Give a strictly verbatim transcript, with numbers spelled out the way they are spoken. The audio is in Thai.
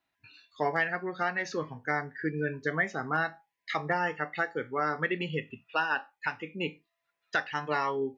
ขออภัยนะครับลูกค้าในส่วนของการคืนเงินจะไม่สามารถทำได้ครับถ้าเกิดว่าไม่ได้มีเหตุผิดพลาดทางเทคนิคจากทางเรา